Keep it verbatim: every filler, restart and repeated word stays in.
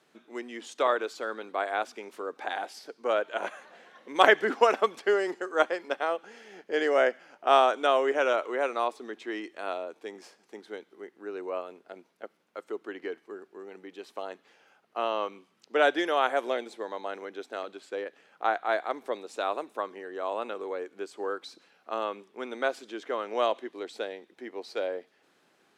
when you start a sermon by asking for a pass, but uh, might be what I'm doing right now. Anyway, uh, no, we had a we had an awesome retreat. Uh, things things went, went really well, and I'm, I, I feel pretty good. We're we're going to be just fine. Um, but I do know I have learned this is where my mind went just now. I'll just say it. I, I I'm from the South. I'm from here, y'all. I know the way this works. Um, when the message is going well, people are saying people say,